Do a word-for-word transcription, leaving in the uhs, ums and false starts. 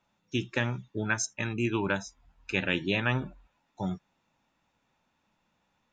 practican unas hendiduras que rellenan con